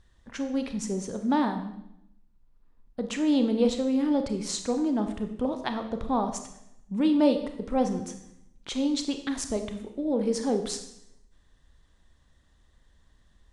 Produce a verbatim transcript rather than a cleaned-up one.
Natural weaknesses of man. A dream and yet a reality strong enough to blot out the past, remake the present, change the aspect of all his hopes.